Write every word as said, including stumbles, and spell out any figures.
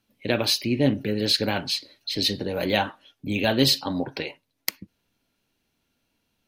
Era bastida en pedres grans, sense treballar, lligades amb morter.